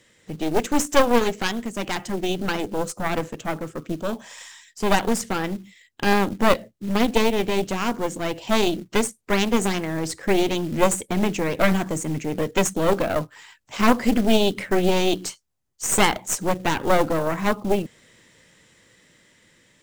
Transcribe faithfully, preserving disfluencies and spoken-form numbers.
to do, which was still really fun because I got to lead my little squad of photographer people. So that was fun. Um, but my day-to-day job was like, hey, this brand designer is creating this imagery, or not this imagery, but this logo. How could we create sets with that logo? Or how could we